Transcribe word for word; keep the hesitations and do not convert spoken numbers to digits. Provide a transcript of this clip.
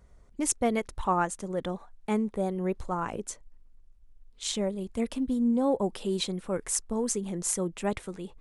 Miss Bennet paused a little, and then replied, "Surely there can be no occasion for exposing him so dreadfully,